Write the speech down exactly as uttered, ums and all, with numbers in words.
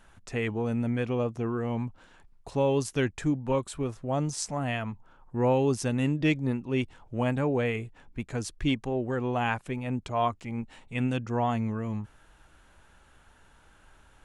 table in the middle of the room, closed their two books with one slam, rose and indignantly went away because people were laughing and talking in the drawing room.